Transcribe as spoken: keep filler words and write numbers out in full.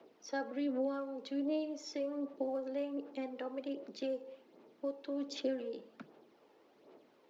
Sabri Wang, Juni Singh, Ho Ling, and Dominic J. Ottuchiri.